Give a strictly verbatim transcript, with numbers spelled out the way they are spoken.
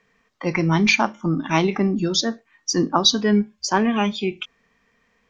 Der Gemeinschaft vom heiligen Josef sind außerdem zahlreiche